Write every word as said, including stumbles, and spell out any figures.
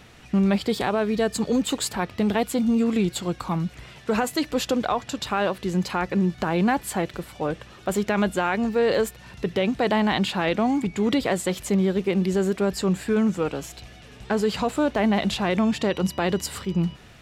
Nun möchte ich aber wieder zum Umzugstag, den dreizehnten Juli, zurückkommen. Du hast dich bestimmt auch total auf diesen Tag in deiner Zeit gefreut. Was ich damit sagen will, ist, bedenk bei deiner Entscheidung, wie du dich als sechzehnjährige in dieser Situation fühlen würdest. Also ich hoffe, deine Entscheidung stellt uns beide zufrieden.